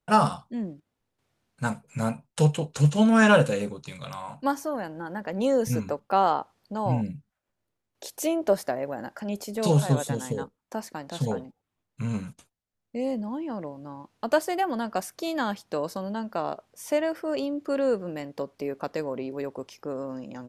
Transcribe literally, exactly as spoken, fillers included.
ら、うん。なん、なん、とと、整えられた英語っていうんかな。まあそうやんな。なんかニュースとうん。かのうん。きちんとした英語やな。日常会そうそう話じゃないな。そうそう。確かに確かそに。う。うん。えー、なんやろうな。私でもなんか好きな人、そのなんかセルフインプルーブメントっていうカテゴリーをよく聞くんやん